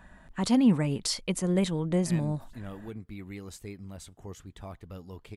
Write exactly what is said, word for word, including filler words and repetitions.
At any rate, it's a little dismal. And, you know, it wouldn't be real estate unless, of course, we talked about location.